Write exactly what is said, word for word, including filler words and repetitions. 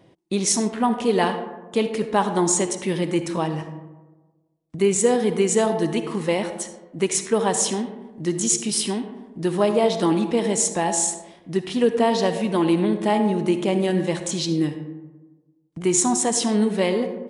Ils sont planqués là, quelque part dans cette purée d'étoiles. Des heures et des heures de découverte, d'exploration, de discussion, de voyage dans l'hyperespace, de pilotage à vue dans les montagnes ou des canyons vertigineux. Des sensations nouvelles,